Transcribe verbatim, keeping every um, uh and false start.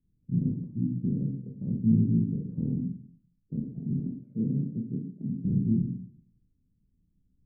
No secret about movies at home, but I'm not sure if it's entirely